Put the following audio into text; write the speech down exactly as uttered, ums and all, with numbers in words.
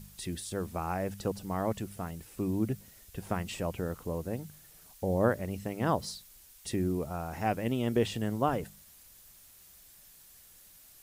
to survive till tomorrow, to find food, to find shelter or clothing, or anything else, to uh, have any ambition in life.